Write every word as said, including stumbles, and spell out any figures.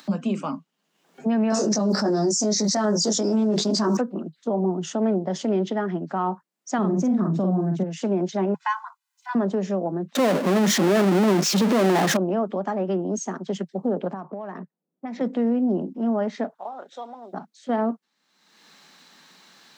的地方。有没有一种可能性是这样子，就是因为你平常不怎么做梦，说明你的睡眠质量很高。像我们经常做梦就是睡眠质量一般嘛，那么就是我们做不论什么样的梦，其实对我们来说没有多大的一个影响，就是不会有多大波澜。但是对于你因为是偶尔做梦的，虽然